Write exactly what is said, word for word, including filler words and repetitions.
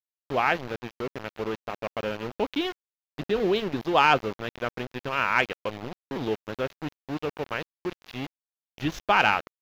tatuagens desse jogo, que a minha coroa está atrapalhando um pouquinho. E tem o Wings, o Asas, né? Que na frente tem uma águia, muito louco. Mas eu acho que o escudo é o que eu mais curti disparado.